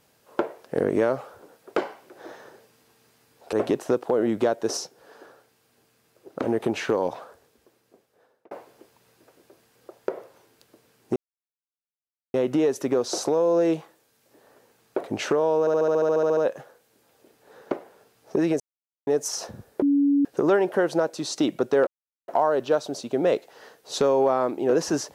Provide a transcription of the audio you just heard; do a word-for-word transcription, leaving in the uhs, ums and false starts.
There we go. Gotta get to the point where you've got this under control. The idea is to go slowly, control it. As you can see, it's, the learning curve's not too steep, but there are adjustments you can make. So, um, you know, this is